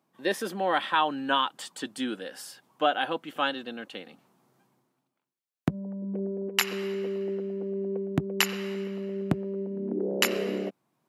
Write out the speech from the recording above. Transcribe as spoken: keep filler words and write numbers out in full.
This is more a how not to do this, but I hope you find it entertaining.